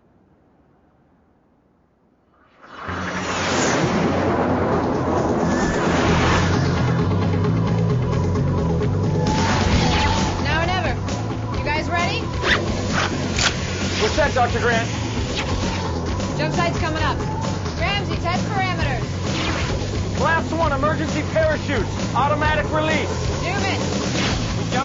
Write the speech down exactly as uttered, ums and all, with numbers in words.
Doctor Grant. Jump site's coming up. Ramsey, test parameters. Class one, emergency parachute. Automatic release. Newman.